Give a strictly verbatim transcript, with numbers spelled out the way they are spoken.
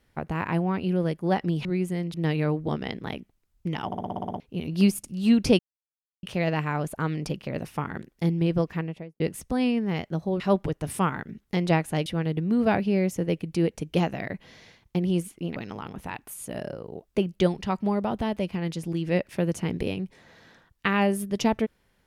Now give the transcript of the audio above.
about that. I want you to like, let me reason to know you're a woman. Like, no, you know, you, you take care of the house. I'm going to take care of the farm. And Mabel kind of tries to explain that the whole help with the farm. And Jack's like, she wanted to move out here so they could do it together. And he's, you know, going along with that. So they don't talk more about that. They kind of just leave it for the time being. As the chapter